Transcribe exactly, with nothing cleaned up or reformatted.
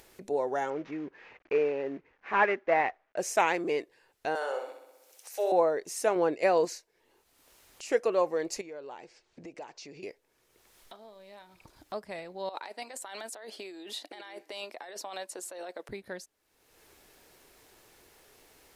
people around you, and how did that assignment um, for someone else trickled over into your life that got you here? Oh, yeah. Okay. Well, I think assignments are huge. And I think I just wanted to say like a precursor.